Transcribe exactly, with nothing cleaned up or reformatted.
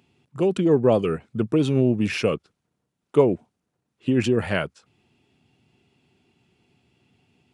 Go to your brother. The prison will be shut. Go. Here's your hat.